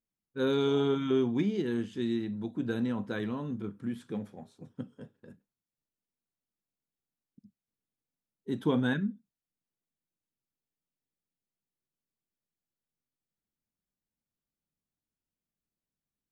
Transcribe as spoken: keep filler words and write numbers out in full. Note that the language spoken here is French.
Euh, oui, euh, j'ai beaucoup d'années en Thaïlande, plus qu'en France. Et toi-même?